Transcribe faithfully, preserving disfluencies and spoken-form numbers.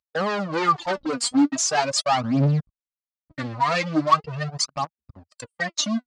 No real hopeless will be satisfied in you. And why do you want to have this confidence? To fret you?